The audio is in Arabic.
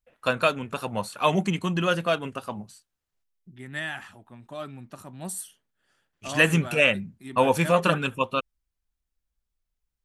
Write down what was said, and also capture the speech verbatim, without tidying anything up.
كان قائد منتخب مصر، او ممكن يكون دلوقتي قائد منتخب مصر. جناح وكان قائد منتخب مصر. مش اه لازم يبقى كان، يبقى هو في فترة من تامر. الفترات.